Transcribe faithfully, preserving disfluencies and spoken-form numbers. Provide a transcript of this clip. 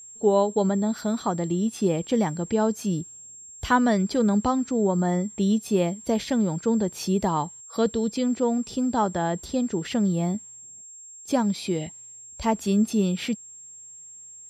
如果我们能很好地理解这两个标记，它们就能帮助我们理解在圣咏中的祈祷和读经中听到的天主圣言。降雪，它仅仅是